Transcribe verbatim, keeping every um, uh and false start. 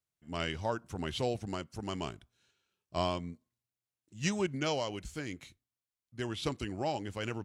my heart, from my soul, from my from my mind. Um, you would know, I would think, there was something wrong if I never